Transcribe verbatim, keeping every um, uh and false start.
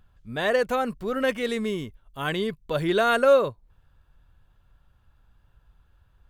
Marathon पूर्ण केली मी आणि पहिला आलो.